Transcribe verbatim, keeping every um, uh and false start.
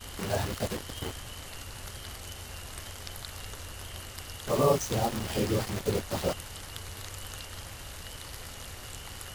من أهل بدر. خلاص يا عم حلو، احنا كده اتفقنا.